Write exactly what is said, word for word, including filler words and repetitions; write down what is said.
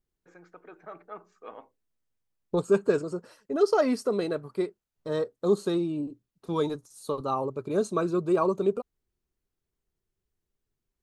Você está prestando atenção. Com certeza, com certeza. E não só isso também, né? Porque é, eu não sei, tu ainda só dá aula para criança, mas eu dei aula também para